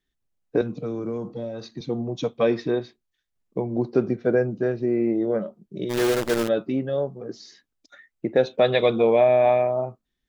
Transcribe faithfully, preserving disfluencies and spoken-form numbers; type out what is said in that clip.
Centro de Europa, es que son muchos países con gustos diferentes y bueno, y yo creo que lo latino, pues quizá España cuando va